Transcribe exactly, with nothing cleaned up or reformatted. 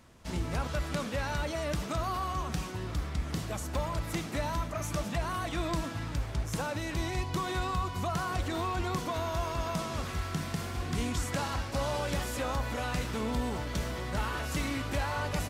Меня вдохновляет вновь, Господь, Тебя прославляю за великую Твою любовь. Лишь с Тобой я все пройду, на Тебя, Господь,